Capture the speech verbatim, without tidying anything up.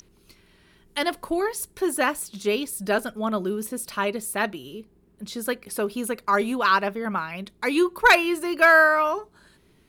And of course, possessed Jace doesn't want to lose his tie to Sebi. And she's like, so he's like, are you out of your mind? Are you crazy, girl?